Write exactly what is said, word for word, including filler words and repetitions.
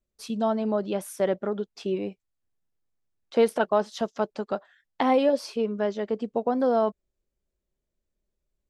Sinonimo di essere produttivi. Cioè, io sta cosa ci ho fatto co eh, io sì invece, che tipo quando